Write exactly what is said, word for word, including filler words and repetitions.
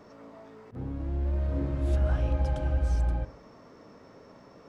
Flight test.